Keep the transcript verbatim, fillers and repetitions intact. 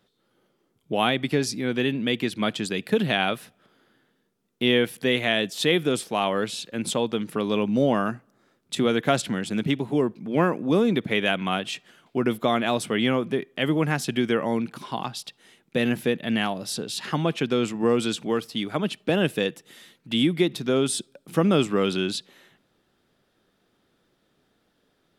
Why? Because, you know, they didn't make as much as they could have if they had saved those flowers and sold them for a little more to other customers. And the people who were, weren't willing to pay that much would have gone elsewhere. You know, the, everyone has to do their own cost-benefit analysis. How much are those roses worth to you? How much benefit do you get to those from those roses